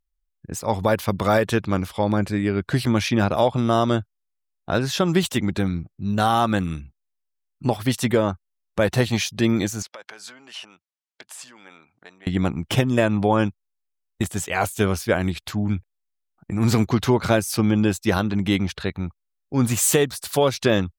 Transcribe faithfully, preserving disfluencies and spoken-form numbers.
ist auch weit verbreitet. Meine Frau meinte, ihre Küchenmaschine hat auch einen Namen. Also es ist schon wichtig mit dem Namen. Noch wichtiger bei technischen Dingen ist es bei persönlichen Beziehungen. Wenn wir jemanden kennenlernen wollen, ist das Erste, was wir eigentlich tun, in unserem Kulturkreis zumindest, die Hand entgegenstrecken und sich selbst vorstellen.